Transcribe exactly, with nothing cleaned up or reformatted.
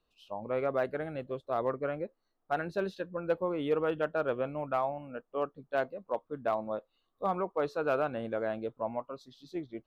Strong रहेगा bye करेंगे, नहीं तो दोस्तों अवॉइड करेंगे। फाइनेंशियल स्टेटमेंट देखोगे year wise data, revenue down, network ठीक ठाक है, प्रॉफिट डाउन हुआ है, तो हम लोग पैसा ज्यादा नहीं लगाएंगे। प्रोमोटर छियासठ,